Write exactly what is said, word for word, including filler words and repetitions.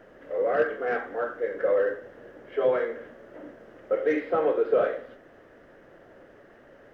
a large map marked in color showing at least some of the sites.